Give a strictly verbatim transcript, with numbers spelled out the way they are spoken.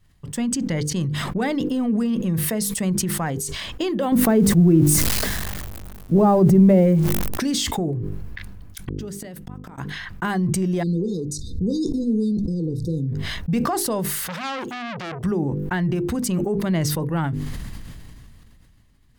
twenty thirteen when im win im first twenty fights. Im don fight with Wladimir Klitschko, Joseph Parker and Dillian Whyte, wey im win all of them. Because of how im dey blow and dey put im opponents for ground,